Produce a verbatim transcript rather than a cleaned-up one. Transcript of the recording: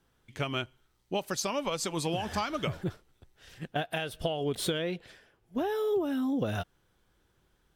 become a, well, for some of us, it was a long time ago. As Paul would say, well, well, well.